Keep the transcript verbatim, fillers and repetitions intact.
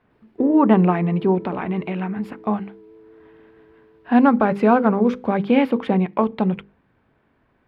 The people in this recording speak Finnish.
uudenlainen juutalainen elämänsä on. Hän on paitsi alkanut uskoa Jeesukseen ja ottanut